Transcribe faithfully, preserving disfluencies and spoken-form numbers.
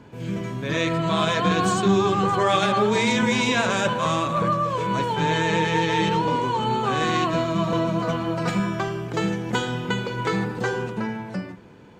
Make my bed soon, for I'm weary at heart. I fain would lay